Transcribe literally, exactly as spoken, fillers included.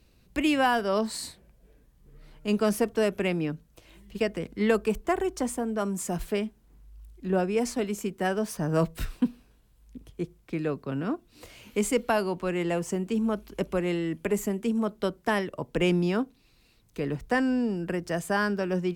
privados en concepto de premio. Fíjate, lo que está rechazando AMSAFE lo había solicitado SADOP. qué, qué loco, ¿no? Ese pago por el ausentismo, por el presentismo total o premio, que lo están rechazando los dirigentes